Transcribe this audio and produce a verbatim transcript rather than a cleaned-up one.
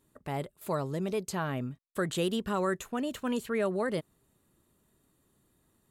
bed for a limited time. For J D Power twenty twenty-three award